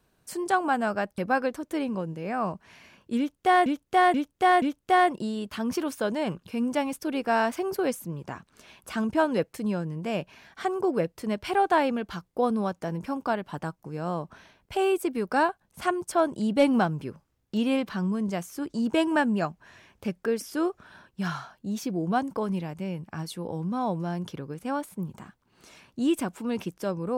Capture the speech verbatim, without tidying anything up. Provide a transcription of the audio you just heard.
순정 만화가 대박을 터뜨린 건데요. 일단 일단 일단 일단 이 당시로서는 굉장히 스토리가 생소했습니다. 장편 웹툰이었는데 한국 웹툰의 패러다임을 바꿔놓았다는 평가를 받았고요. 페이지 뷰가 삼천이백만 뷰, 일일 방문자 수 이백만 명, 댓글 수 야 이십오만 건이라는 아주 어마어마한 기록을 세웠습니다. 이 작품을 기점으로